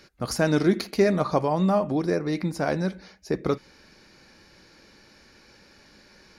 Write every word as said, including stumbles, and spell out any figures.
Nach seiner Rückkehr nach Havanna wurde er wegen seiner Separatisten